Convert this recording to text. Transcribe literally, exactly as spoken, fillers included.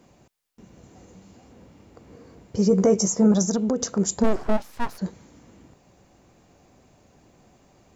передайте своим разработчикам что я хуесосы